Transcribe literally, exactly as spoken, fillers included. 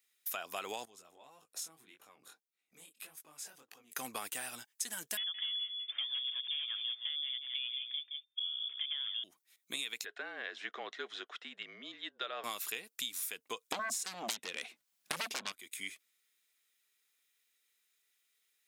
Faire valoir vos avoirs sans vous les prendre. Mais quand vous pensez à votre premier compte bancaire, tu sais, dans le temps... Mais avec le temps, ce compte-là vous a coûté des milliers de dollars en frais, puis vous ne faites pas un cent d'intérêt. Avec la banque Q...